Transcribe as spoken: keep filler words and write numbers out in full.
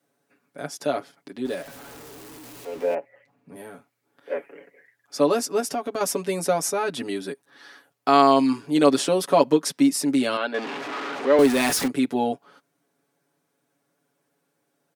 That's tough to do that. No doubt. Yeah. Definitely. So let's let's talk about some things outside your music. Um, you know, the show's called Books, Beats, and Beyond, and we're always asking people